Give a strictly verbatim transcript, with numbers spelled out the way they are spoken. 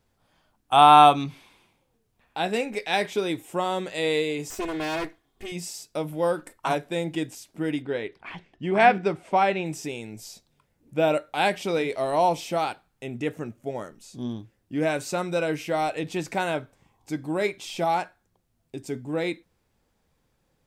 Um, I think actually from a cinematic piece of work, I, I think it's pretty great. I, you have I, the fighting scenes that are actually are all shot in different forms. Mm. You have some that are shot. It's just kind of, it's a great shot. It's a great